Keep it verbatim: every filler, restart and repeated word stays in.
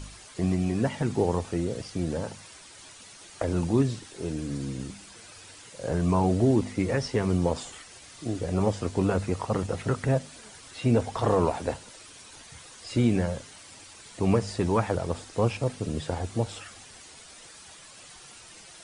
إن الناحية الجغرافية سيناء الجزء الموجود في آسيا من مصر، يعني مصر كلها في قارة أفريقيا، سيناء في قارة لوحدها. سيناء تمثل واحد على ستاشر من مساحة مصر.